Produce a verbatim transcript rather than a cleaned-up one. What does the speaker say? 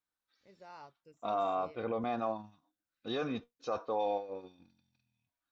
Esatto, sì, Uh, sì. Perlomeno io ho iniziato